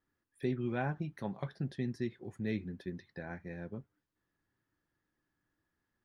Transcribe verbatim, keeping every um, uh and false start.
Februari kan achtentwintig of negenentwintig dagen hebben.